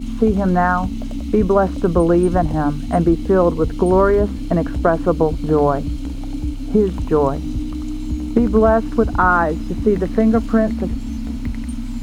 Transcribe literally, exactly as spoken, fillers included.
See him now. Be blessed to believe in him and be filled with glorious, inexpressible joy. His joy. Be blessed with eyes to see the fingerprints of